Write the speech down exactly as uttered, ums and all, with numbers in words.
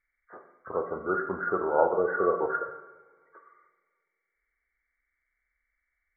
però també es conserva obra de la seva costa.